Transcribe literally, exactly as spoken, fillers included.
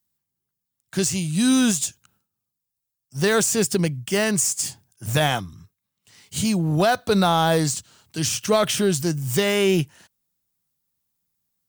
because he used their system against them. He weaponized the structures that they